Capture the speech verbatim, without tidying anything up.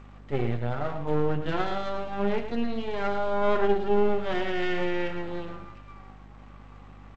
तेरा हो जाऊं इतनी आरज़ू है।